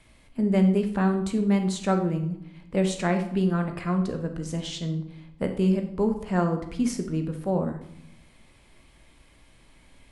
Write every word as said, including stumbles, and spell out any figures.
And then they found two men struggling, their strife being on account of a possession that they had both held peaceably before.